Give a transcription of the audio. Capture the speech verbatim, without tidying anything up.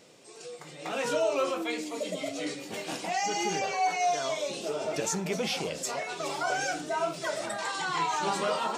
And it's all over Facebook and YouTube. Doesn't give a shit.